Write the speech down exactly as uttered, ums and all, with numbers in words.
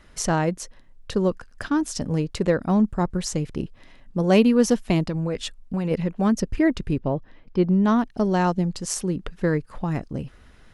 sides to look constantly to their own proper safety. Milady was a phantom which, when it had once appeared to people, did not allow them to sleep very quietly.